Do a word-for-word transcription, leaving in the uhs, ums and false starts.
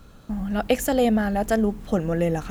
อ๋อแล้วเอ็กซเรย์มาแล้วจะรู้ผลหมดเลยเหรอคะ